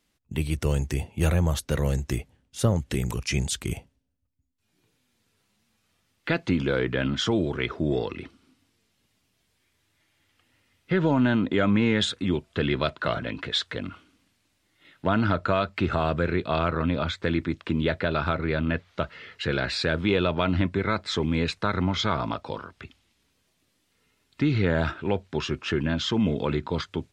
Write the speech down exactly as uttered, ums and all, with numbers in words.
Digitointi ja remasterointi Soundteam Goczynski. Kätilöiden suuri huoli. Hevonen ja mies juttelivat kahden kesken. Vanha kaakki Haaveri Aaroni asteli pitkin jäkäläharjannetta, selässään vielä vanhempi ratsumies Tarmo Saamakorpi. Tiheä loppusyksyinen sumu oli kostut